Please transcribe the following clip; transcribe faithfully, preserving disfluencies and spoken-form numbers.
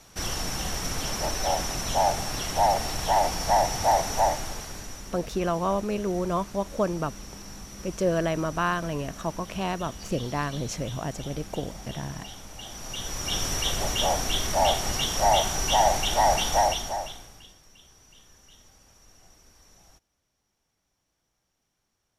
บางทีเราก็ไม่รู้เนาะว่าคนแบบไปเจออะไรมาบ้างอะไรเงี้ยเขาก็แค่แบบเสียงดังเฉยๆเขาอาจจะไม่ได้โกรธก็ได้